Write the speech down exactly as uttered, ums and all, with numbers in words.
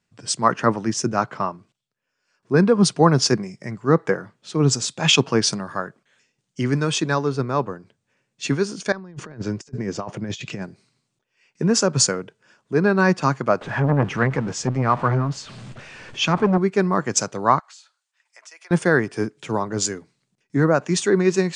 the smart travelista dot com. Linda was born in Sydney and grew up there, so it is a special place in her heart. Even though she now lives in Melbourne, she visits family and friends in Sydney as often as she can. In this episode, Linda and I talk about having a drink at the Sydney Opera House, shopping the weekend markets at the Rocks, and taking a ferry to Taronga Zoo. You hear about these three amazing experiences